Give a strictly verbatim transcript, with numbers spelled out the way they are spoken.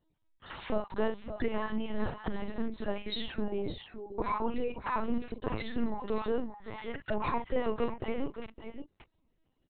فبجد يعني انا لازم تعيش وحاولي حاولي متفتحيش الموضوع ده، او حتى لو جاب بالك